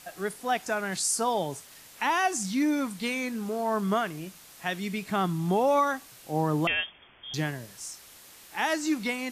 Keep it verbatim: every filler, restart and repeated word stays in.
reflect on our souls. As you've gained more money, have you become more or less generous? As you've gained